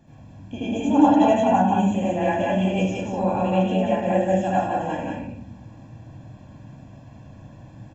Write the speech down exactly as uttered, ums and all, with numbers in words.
It's not just how easy it is for making a presentation online.